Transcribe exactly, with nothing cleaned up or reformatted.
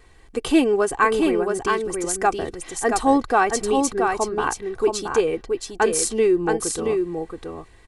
The king was angry when the deed was discovered, and told Guy to meet him in combat, which he did, and slew Morgador.